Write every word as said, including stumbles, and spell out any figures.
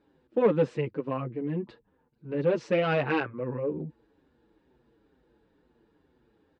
For the sake of argument, let us say I am a rogue.